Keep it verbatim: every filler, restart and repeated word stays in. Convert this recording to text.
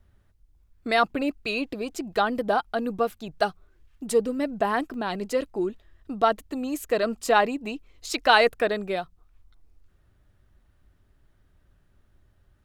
ਮੈਂ ਆਪਣੇ ਪੇਟ ਵਿੱਚ ਗੰਢ ਦਾ ਅਨੁਭਵ ਕੀਤਾ ਜਦੋਂ ਮੈਂ ਬੈਂਕ ਮੈਨੇਜਰ ਕੋਲ ਬਦਤਮੀਜ਼ ਕਰਮਚਾਰੀ ਦੀ ਸ਼ਿਕਾਇਤ ਕਰਨ ਗਿਆ।